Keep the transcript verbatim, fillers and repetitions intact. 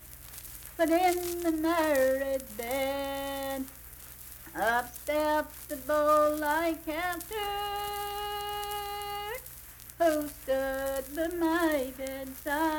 But in the married bed, up stepped the bull-like captain, who stood by my bedside.